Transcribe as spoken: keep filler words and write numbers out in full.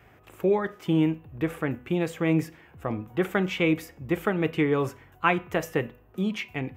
fourteen different penis rings from different shapes, different materials. I tested each and